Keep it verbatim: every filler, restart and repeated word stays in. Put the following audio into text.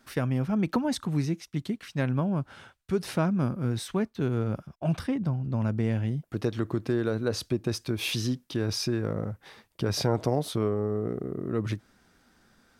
fermé aux femmes. Mais comment est-ce que vous expliquez que finalement, euh, peu de femmes euh, souhaitent euh, entrer dans, dans la B R I ? Peut-être le côté, la, l'aspect test physique qui est assez, euh, qui est assez intense. Euh, l'objectif